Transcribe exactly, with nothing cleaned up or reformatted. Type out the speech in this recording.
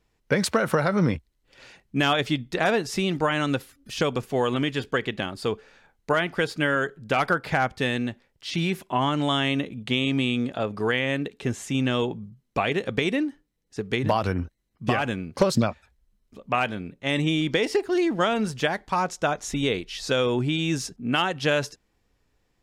Thanks, Brett, for having me. Now, if you haven't seen Brian on the show before, let me just break it down. So Brian Christner, Docker Captain, Chief Online Gaming of Grand Casino Baden? Is it Baden? Baden. Baden. Yeah, close enough. Baden. And he basically runs jackpots dot c h. So he's not just